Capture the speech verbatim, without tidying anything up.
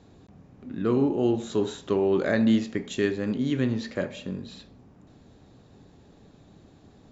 Low also stole Andy's pictures and even his captions